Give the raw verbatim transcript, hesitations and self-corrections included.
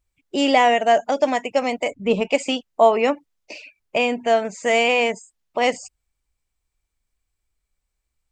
Y la verdad, automáticamente dije que sí, obvio. Entonces, pues